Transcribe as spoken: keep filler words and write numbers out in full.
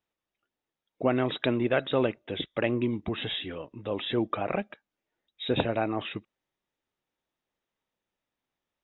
Quan els candidats electes prenguin possessió del seu càrrec, cessaran els substituts.